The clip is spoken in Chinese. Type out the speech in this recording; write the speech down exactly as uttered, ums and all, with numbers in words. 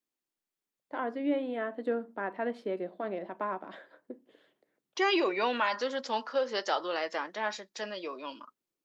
他儿子愿意啊，他就把他的血给换给他爸爸。这样有用吗？就是从科学角度来讲，这样是真的有用吗？